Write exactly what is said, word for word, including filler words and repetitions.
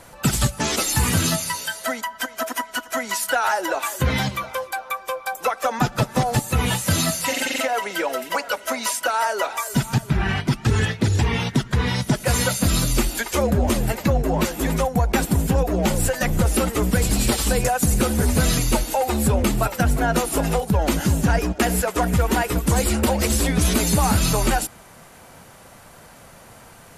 Free, free, free, freestyler. Rock the microphone. Carry on with the freestyler. I got something to throw on and go on. You know I got to flow on. Select us on the radio. Play us cause we're friendly for ozone. But that's not us, so hold on. Tight as a rock the mic, right? Oh, excuse me, pardon. That's